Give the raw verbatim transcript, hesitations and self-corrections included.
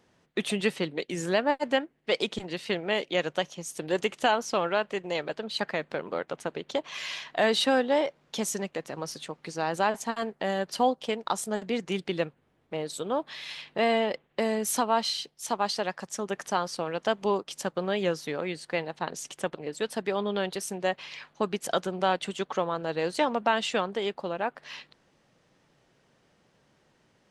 Üçüncü filmi izlemedim ve ikinci filmi yarıda kestim dedikten sonra dinleyemedim. Şaka yapıyorum bu arada tabii ki. Ee, şöyle kesinlikle teması çok güzel. Zaten e, Tolkien aslında bir dil bilim mezunu ve e, savaş savaşlara katıldıktan sonra da bu kitabını yazıyor. Yüzüklerin Efendisi kitabını yazıyor. Tabii onun öncesinde Hobbit adında çocuk romanları yazıyor ama ben şu anda ilk olarak